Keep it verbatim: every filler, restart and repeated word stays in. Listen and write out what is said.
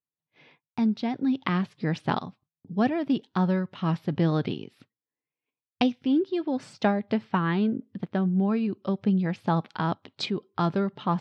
And gently ask yourself, what are the other possibilities? I think you will start to find that the more you open yourself up to other possibilities,